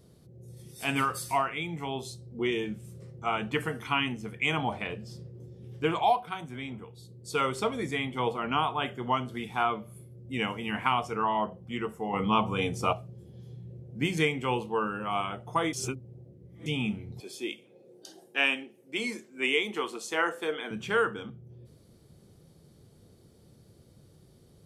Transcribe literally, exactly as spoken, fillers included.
And there are angels with uh, different kinds of animal heads. There's all kinds of angels. So some of these angels are not like the ones we have, you know, in your house that are all beautiful and lovely and stuff. These angels were uh, quite seen to see. And these, the angels, the seraphim and the cherubim,